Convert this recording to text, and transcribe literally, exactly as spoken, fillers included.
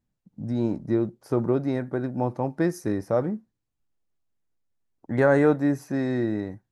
de, de, sobrou dinheiro pra ele montar um P C, sabe? E aí eu disse.